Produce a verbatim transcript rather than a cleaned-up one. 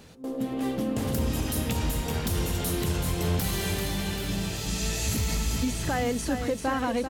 Israël se prépare à répondre